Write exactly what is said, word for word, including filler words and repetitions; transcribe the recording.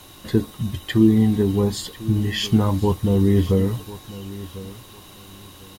It is between the West Nishnabotna River.